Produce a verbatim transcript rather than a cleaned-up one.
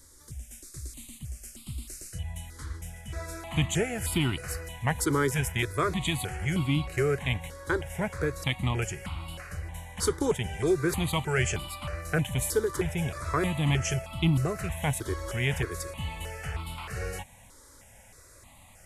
The J F series maximizes the advantages of U V-cured ink and flatbed technology, supporting your business operations and facilitating a higher dimension in multifaceted creativity.